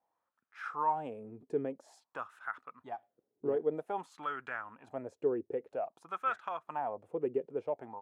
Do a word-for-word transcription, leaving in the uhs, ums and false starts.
trying to make stuff happen. Yeah. Right, when the film slowed down is when the story picked up. So the first yeah. half an hour before they get to the shopping mall,